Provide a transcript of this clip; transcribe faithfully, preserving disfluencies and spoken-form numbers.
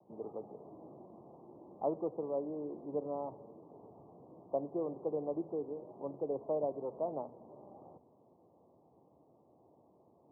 ಇದ್ರ ಬಗ್ಗೆ. ಅದಕ್ಕೋಸ್ಕರವಾಗಿ ಇದನ್ನ ತನಿಖೆ ಒಂದು ಕಡೆ ನಡೀತಾ ಇದೆ, ಒಂದು ಕಡೆ ಎಫ್ ಐ ಆರ್ ಆಗಿರೋ ಕಾರಣ